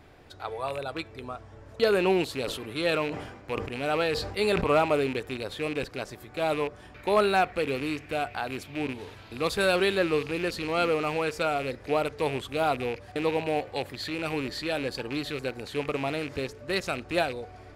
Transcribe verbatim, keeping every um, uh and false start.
abogado de la víctima, cuyas denuncias surgieron por primera vez en el programa de investigación Desclasificado con la periodista Adisburgo. El doce de abril del dos mil diecinueve, una jueza del cuarto juzgado, siendo como oficina judicial de servicios de atención permanentes de Santiago,